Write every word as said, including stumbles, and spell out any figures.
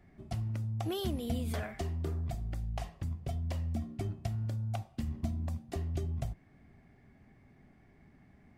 Me neither.